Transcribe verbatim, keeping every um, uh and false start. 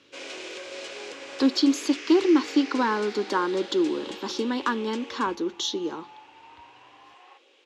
Dwyt ti'n sicr methu gweld o dan y dŵr, felly mae angen cadw trio.